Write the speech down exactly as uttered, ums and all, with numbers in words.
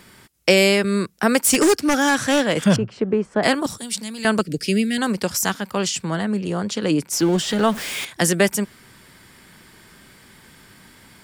המציאות מראה אחרת, כי כשבישראל מוכרים שני מיליון בקבוקים ממנו, מתוך סך הכל שמונה מיליון של הייצור שלו, אז זה בעצם